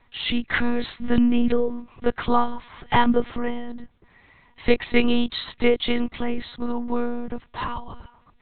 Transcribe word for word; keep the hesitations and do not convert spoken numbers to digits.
She cursed the needle, the cloth, and the thread, fixing each stitch in place with a word of power.